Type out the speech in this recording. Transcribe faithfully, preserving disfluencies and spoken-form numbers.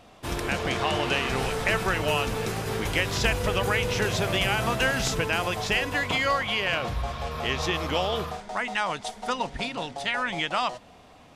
Happy holiday to everyone. We get set for the Rangers and the Islanders, but Alexander Georgiev is in goal. Right now it's Filipino tearing it up.